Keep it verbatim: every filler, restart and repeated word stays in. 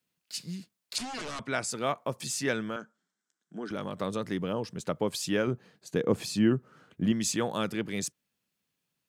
Qui, qui remplacera officiellement? Moi, je l'avais entendu entre les branches, mais c'était pas officiel. C'était officieux. L'émission Entrée principale